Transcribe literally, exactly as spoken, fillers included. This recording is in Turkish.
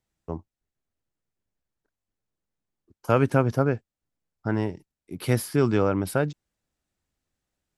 Tabii tabii tabii. Hani Castiel diyorlar mesela.